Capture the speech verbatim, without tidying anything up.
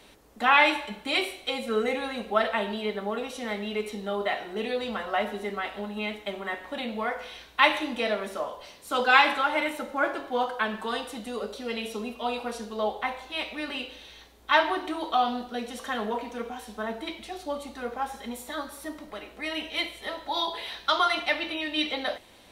Guys, this is literally what I needed, the motivation I needed to know that literally my life is in my own hands, and when I put in work, I can get a result. So guys, go ahead and support the book. I'm going to do a Q and A, so leave all your questions below. I can't really, I would do um like just kind of walk you through the process, but I did just walk you through the process, and it sounds simple, but it really is simple. I'm gonna link everything you need in the